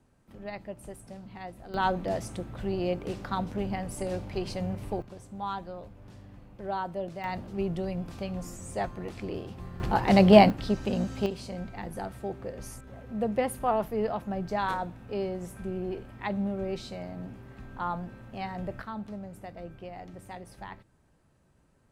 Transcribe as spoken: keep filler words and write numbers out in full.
The record system has allowed us to create a comprehensive patient-focused model rather than we doing things separately. Uh, and again, keeping patient as our focus. The best part of, it, of my job is the admiration um, and the compliments that I get, the satisfaction.